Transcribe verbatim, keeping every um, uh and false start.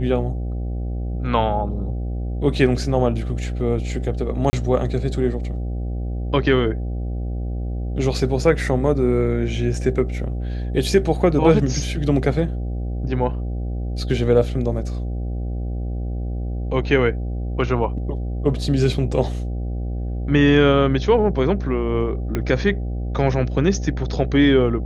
régulièrement? Non, non. Ok, donc c'est normal du coup que tu peux, tu captes pas. Moi, je bois un café tous les jours, tu vois. Ok, ouais, ouais. Genre, c'est pour ça que je suis en mode, euh, j'ai step up, tu vois. Et tu sais pourquoi de base je mets plus de sucre dans mon café? Dis-moi. Parce que j'avais la flemme d'en mettre. Ok, ouais. Ouais, je vois. Optimisation de temps. Mais, euh, mais tu vois, moi, par exemple, euh, le café, quand j'en prenais, c'était pour tremper euh, le